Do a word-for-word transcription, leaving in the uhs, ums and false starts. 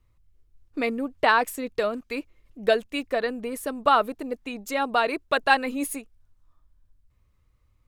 ਮੈਨੂੰ tax return 'ਤੇ ਗ਼ਲਤੀ ਕਰਨ ਦੇ ਸੰਭਾਵਿਤ ਨਤੀਜਿਆਂ ਬਾਰੇ ਪਤਾ ਨਹੀਂ ਸੀ।